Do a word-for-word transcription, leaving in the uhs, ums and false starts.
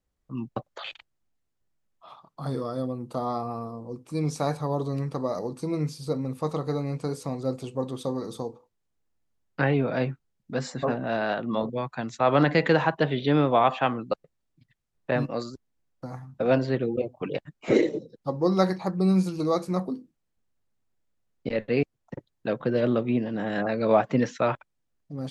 بطل. ايوه ايوه، ما انت قلت لي من ساعتها برضه ان انت بقى قلت لي من س- من فتره كده ان انت لسه ما نزلتش برضه بسبب الاصابه. ايوه ايوه. بس طب. فالموضوع كان صعب، انا كده كده حتى في الجيم ما بعرفش اعمل دايت. فاهم مم. قصدي؟ فاهم فاهم. فبنزل وباكل يعني. طب بقول لك، تحب ننزل دلوقتي ناكل؟ يا ريت. لو كده يلا بينا، انا جوعتني الصراحة. ماشي.